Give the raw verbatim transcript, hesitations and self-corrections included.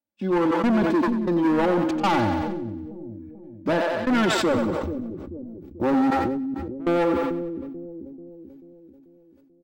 You are limited in your own time. That inner circle where you